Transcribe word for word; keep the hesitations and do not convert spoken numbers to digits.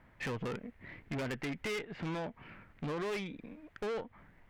章と言われていて、その呪いを